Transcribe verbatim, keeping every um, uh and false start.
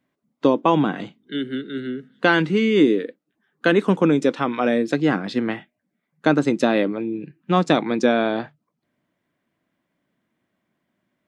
ตัวเป้าหมายอือฮึอือฮึการที่การที่คนคนนึงจะทำอะไรสักอย่างใช่ไหมการตัดสินใจอ่ะมันนอกจากมันจะ